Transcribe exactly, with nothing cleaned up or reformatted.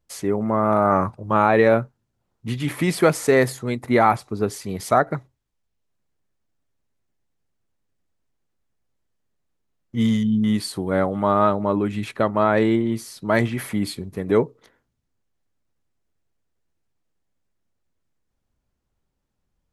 ser uma, uma área de difícil acesso, entre aspas, assim, saca? E isso é uma, uma logística mais, mais difícil, entendeu?